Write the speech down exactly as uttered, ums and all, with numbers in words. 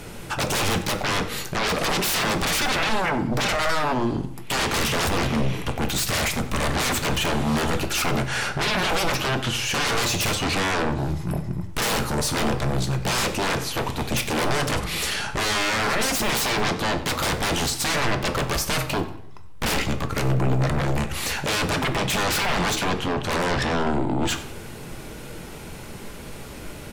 отложить такое. Вот. А вот самое большое, ну, да, тоже возможно, какой-то страшный прорыв, там все, ну, какие-то шумы. Но я думаю, что это все сейчас уже проехало своего, там, не знаю, пять лет, сколько-то тысяч километров. Нет смысла, вот, пока, опять же, с ценами, пока поставки, прежние, по крайней мере, были нормальные, прикупить шум, если вот того же